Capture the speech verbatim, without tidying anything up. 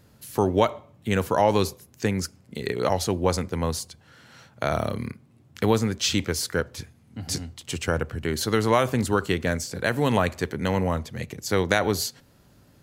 for what, you know, for all those things, it also wasn't the most, um, it wasn't the cheapest script mm-hmm. to, to try to produce. So there's a lot of things working against it. Everyone liked it, but no one wanted to make it. So that was